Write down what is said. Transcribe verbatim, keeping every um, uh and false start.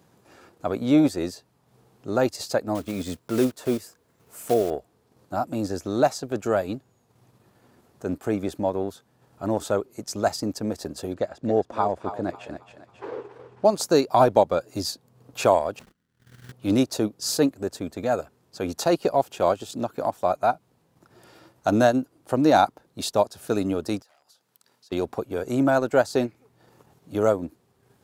Now it uses, latest technology, uses Bluetooth four. Now that means there's less of a drain than previous models, and also it's less intermittent, so you get a more powerful connection. Once the iBobber is charged, you need to sync the two together. So you take it off charge, just knock it off like that, and then from the app you start to fill in your details. So you'll put your email address in, your own